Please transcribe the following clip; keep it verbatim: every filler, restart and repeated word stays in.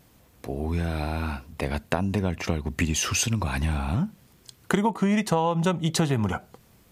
뭐야, 내가 딴 데 갈 줄 알고 미리 수 쓰는 거 아니야? 그리고 그 일이 점점 잊혀질 무렵